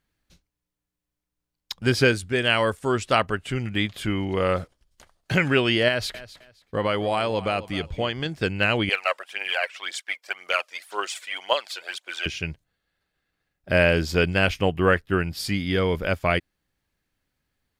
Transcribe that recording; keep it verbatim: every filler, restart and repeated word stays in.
This has been our first opportunity to uh, really ask Rabbi Weil about the appointment, and now we get an opportunity to actually speak to him about the first few months in his position as uh, National Director and C E O of F I